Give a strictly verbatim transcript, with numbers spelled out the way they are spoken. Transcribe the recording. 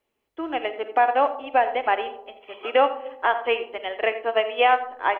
túneles de Pardo y Valdemarín en sentido A seis. En el resto de vías hay